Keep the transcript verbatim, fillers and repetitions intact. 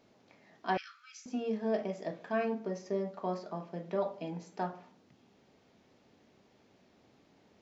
I always see her as a kind person cause of her dog and stuff